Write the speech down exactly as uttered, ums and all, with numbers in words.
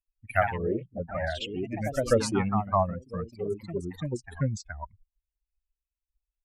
cavalry led by Ashby, and pressed the enemy column with North to Queenstown.